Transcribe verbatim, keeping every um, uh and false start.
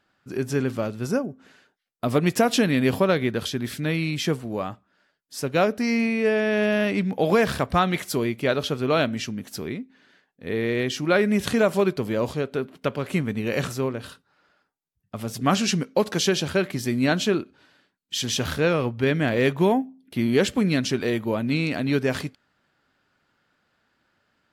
את זה לבד, וזהו. אבל מצד שני, אני יכול להגיד לך שלפני שבוע, סגרתי אה, עם עורך הפעם מקצועי, כי עד עכשיו זה לא היה מישהו מקצועי, אה, שאולי אני אתחיל לעבוד איתו, ויערוך את, את הפרקים, ונראה איך זה הולך. אבל זה משהו שמאוד קשה לשחרר, כי זה עניין של, של שחרר הרבה מהאגו, כי יש פה עניין של אגו, אני, אני יודע הכי